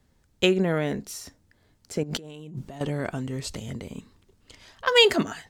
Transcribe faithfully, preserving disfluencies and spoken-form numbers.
ignorance to gain better understanding. I mean, come on.